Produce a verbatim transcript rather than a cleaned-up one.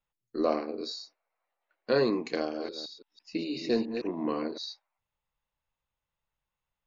Laẓ, angaẓ, tiyita n tumert.